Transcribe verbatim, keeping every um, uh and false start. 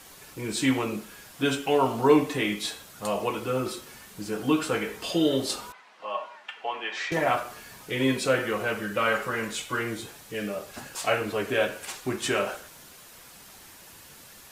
You can see when this arm rotates, uh, what it does is it looks like it pulls uh, on this shaft, and inside you'll have your diaphragm, springs, and uh, items like that, which uh,